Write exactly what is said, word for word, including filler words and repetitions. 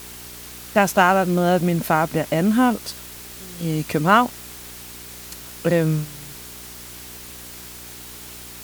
Der starter den med, at min far bliver anholdt i København. Øhm,